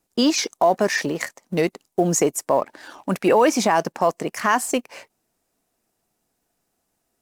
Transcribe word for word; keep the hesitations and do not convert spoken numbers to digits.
ist aber schlicht nicht umsetzbar. Und bei uns ist auch der Patrick Hässig